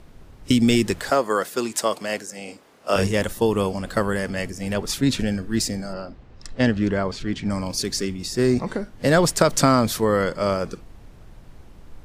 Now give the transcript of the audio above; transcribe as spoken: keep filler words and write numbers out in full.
he made the cover of Philly Talk magazine. Uh, he had a photo on the cover of that magazine that was featured in the recent uh, interview that I was featuring on on six A B C. Okay. And that was tough times for uh, the